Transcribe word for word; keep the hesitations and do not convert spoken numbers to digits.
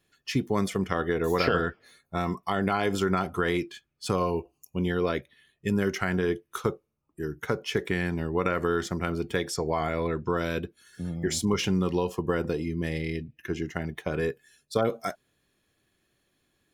cheap ones from Target or whatever. Sure. Um, our knives are not great. So when you're like in there trying to cook or cut chicken or whatever, sometimes it takes a while, or bread, mm. you're smushing the loaf of bread that you made because you're trying to cut it. So I, I